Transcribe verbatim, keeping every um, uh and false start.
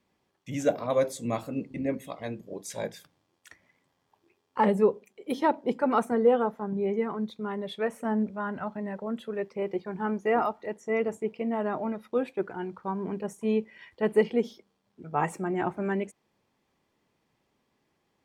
diese Arbeit zu machen in dem Verein Brotzeit? Also ich, hab, ich komme aus einer Lehrerfamilie und meine Schwestern waren auch in der Grundschule tätig und haben sehr oft erzählt, dass die Kinder da ohne Frühstück ankommen und dass sie tatsächlich, weiß man ja auch, wenn man nichts